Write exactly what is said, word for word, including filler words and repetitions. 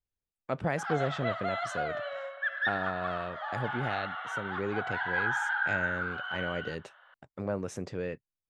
a prized possession of an episode. Uh, I hope you had some really good takeaways, and I know I did. I'm going to listen to it